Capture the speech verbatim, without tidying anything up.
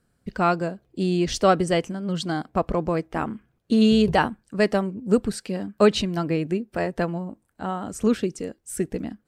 Чикаго, и что обязательно нужно попробовать там. И да, в этом выпуске очень много еды, поэтому э, слушайте сытыми.